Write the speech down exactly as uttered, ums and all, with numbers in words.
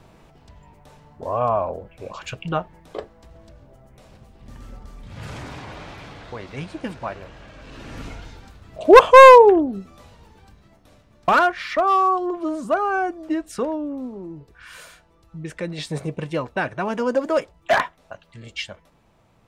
와우, 와, 저기다. 왜 내기는 말이야? Уху! Пошел в задницу! Бесконечность не предел. Так, давай, давай, давай, давай. А, отлично.